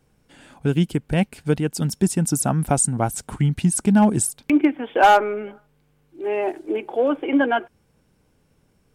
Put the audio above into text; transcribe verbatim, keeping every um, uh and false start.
Ulrike Beck wird jetzt uns ein bisschen zusammenfassen, was Greenpeace genau ist. Greenpeace ist ähm, eine, eine große internationale